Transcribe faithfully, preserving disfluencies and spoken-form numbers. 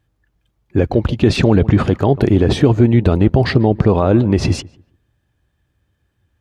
La complication la plus fréquente est la survenue d'un épanchement pleural nécessitant